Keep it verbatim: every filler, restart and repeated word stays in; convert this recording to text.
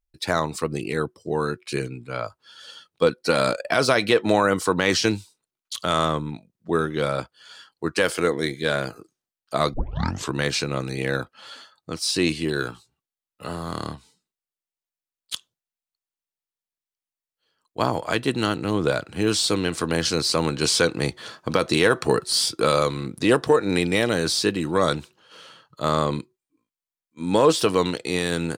town from the airport. And uh, but uh, as I get more information, um, we're uh, we're definitely uh, I'll get information on the air. Let's see here. Uh, wow, I did not know that. Here's some information that someone just sent me about the airports. Um, the airport in Nenana is city run. Um, most of them in